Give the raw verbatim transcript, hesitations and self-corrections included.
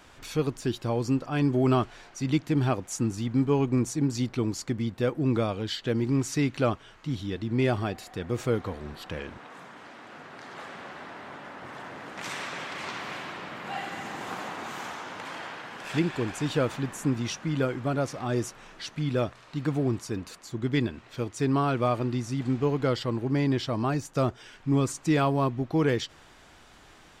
vierzigtausend Einwohner. Sie liegt im Herzen Siebenbürgens im Siedlungsgebiet der ungarischstämmigen Székler, die hier die Mehrheit der Bevölkerung stellen. Flink und sicher flitzen die Spieler über das Eis. Spieler, die gewohnt sind zu gewinnen. vierzehn Mal waren die Siebenbürger schon rumänischer Meister, nur Steaua București